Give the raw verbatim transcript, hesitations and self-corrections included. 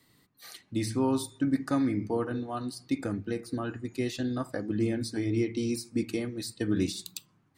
This was to become important once the complex multiplication of abelian varieties became established.